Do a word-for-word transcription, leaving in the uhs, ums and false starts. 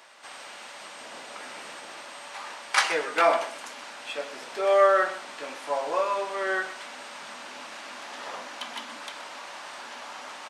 Okay, we're going. Shut this door. Don't fall over.